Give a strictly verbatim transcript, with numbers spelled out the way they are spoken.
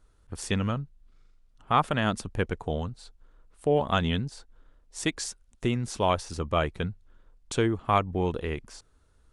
of cinnamon, half an ounce of peppercorns, four onions, six thin slices of bacon, two hard-boiled eggs.